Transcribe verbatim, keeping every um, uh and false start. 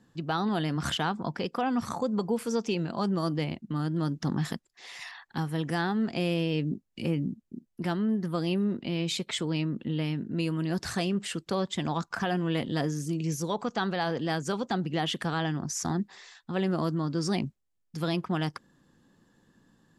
דיברנו עליהם עכשיו, אוקיי? כל הנוכחות בגוף הזאת היא מאוד מאוד מאוד מאוד תומכת. אבל גם, גם דברים שקשורים למיומנויות חיים פשוטות, שנורא קל לנו לזרוק אותם ולעזוב אותם בגלל שקרה לנו אסון, אבל הם מאוד מאוד עוזרים. דברים כמו